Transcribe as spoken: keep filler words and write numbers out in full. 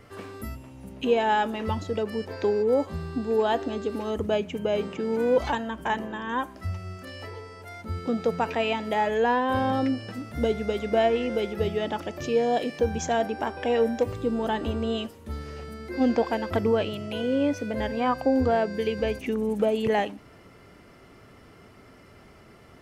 ya memang sudah butuh buat ngejemur baju-baju anak-anak untuk pakaian dalam, baju-baju bayi, baju-baju anak kecil itu bisa dipakai untuk jemuran ini. Untuk anak kedua ini sebenarnya aku nggak beli baju bayi lagi.